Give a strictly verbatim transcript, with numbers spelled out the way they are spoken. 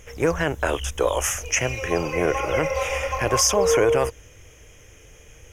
Johann Altdorf, champion noodler, had a sore throat of